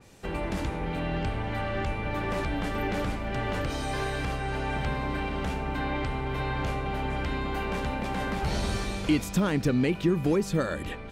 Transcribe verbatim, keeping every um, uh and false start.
It's time to make your voice heard.